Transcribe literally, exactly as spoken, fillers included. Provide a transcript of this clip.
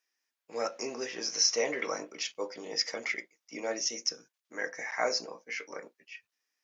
While English is the standard language spoken in his country, the United States of America has no official language.